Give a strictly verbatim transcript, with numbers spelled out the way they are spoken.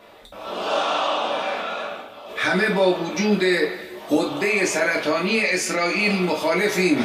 همه با وجود غده سرطانی اسرائیل مخالفیم.